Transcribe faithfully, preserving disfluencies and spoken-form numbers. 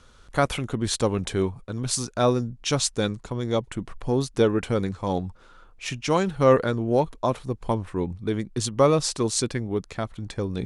Catherine could be stubborn too, and Missus Allen just then coming up to propose their returning home. She joined her and walked out of the pump room, leaving Isabella still sitting with Captain Tilney.